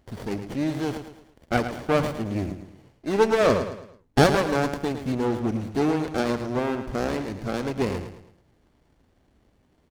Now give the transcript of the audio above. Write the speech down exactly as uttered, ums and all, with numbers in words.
to say, Jesus, I trust in you. Even though I might not think he knows what he's doing, I have learned time and time again